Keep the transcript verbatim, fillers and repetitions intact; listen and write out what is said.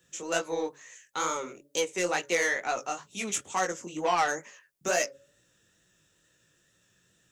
level, um, and feel like they're a, a huge part of who you are. But